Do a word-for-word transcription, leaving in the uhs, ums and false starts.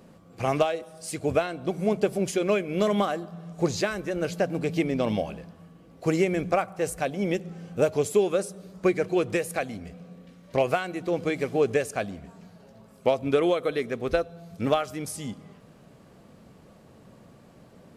Prandaj, si ku vend, nuk mund të funksionojmë normal, kur gjendjen në shtet nuk e kemi normale. Kur jemi në prag të eskalimit dhe Kosovës, po i kërkohet deskalimit. Pro vendit tonë po i kërkohet deskalimit. Po të nderuar kolegë deputet, në vazhdimsi,